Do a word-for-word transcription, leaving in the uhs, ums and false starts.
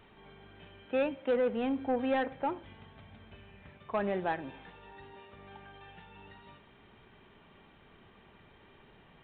que quede bien cubierto con el barniz.